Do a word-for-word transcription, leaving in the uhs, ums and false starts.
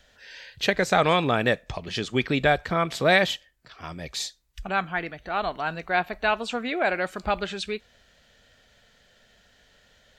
Check us out online at publishersweekly.com slash comics. And I'm Heidi McDonald. I'm the graphic novels review editor for Publishers Weekly.